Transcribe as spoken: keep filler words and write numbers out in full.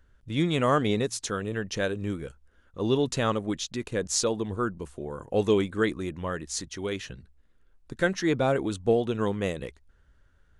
The Union Army in its turn entered Chattanooga, a little town of which Dick had seldom heard before, although he greatly admired its situation. The country about it was bold and romantic.